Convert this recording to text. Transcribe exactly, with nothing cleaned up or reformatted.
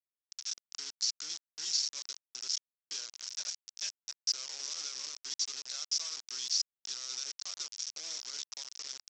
So although there are a lot of Greeks that are outside of Greece, you know, they kind of all very confident